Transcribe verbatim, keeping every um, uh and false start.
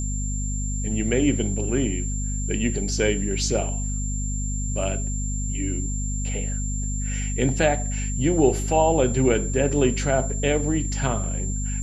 And you may even believe that you can save yourself, but you can't. In fact, you will fall into a deadly trap every time